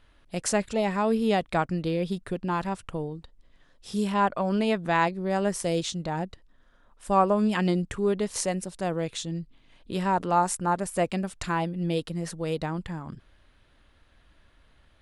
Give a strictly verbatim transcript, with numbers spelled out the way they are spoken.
Exactly how he had gotten there he could not have told. He had only a vague realization that, following an intuitive sense of direction, he had lost not a second of time in making his way downtown.